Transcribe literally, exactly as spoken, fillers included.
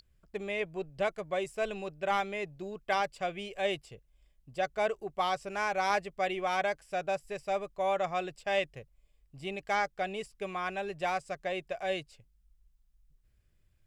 हाथमे बुद्धक बैसल मुद्रामे दूटा छवि अछि, जकर उपासना राज परिवारक सदस्यसभ कऽ रहल छथि, जिनका कनिष्क मानल जा सकैत अछि।